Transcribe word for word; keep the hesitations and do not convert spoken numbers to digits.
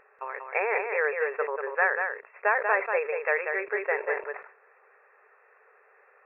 and irresistible dessert. Start by saving thirty-three percent with